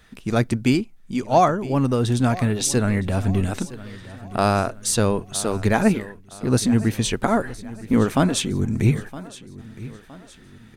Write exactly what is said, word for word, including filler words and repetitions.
You like to be? You are one of those who's not going to just sit on your duff and do nothing. Uh, so so get out of here. You're listening to Brief History of Power. You were to find us or you wouldn't be here.